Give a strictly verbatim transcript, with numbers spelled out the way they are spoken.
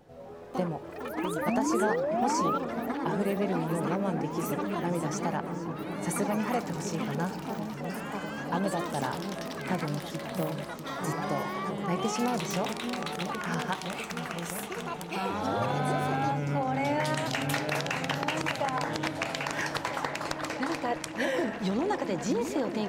でも私がもし溢れ出るものを我慢できず涙したらさすがに晴れてほしいかな。雨だったら多分きっとずっと泣いてしまうでしょ。ははこれはなんかなんかよく世の中で人生を転